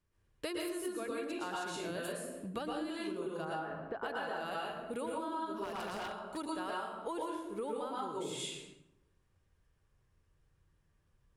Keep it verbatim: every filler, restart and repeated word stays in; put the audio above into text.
تٔمۍ سٕنٛز گۄڈٕنِچ آشینۍ ٲس بنگٲلی گلوکار تہٕ اداکار روما گوہاچا کُرتا عرف روما گھوش۔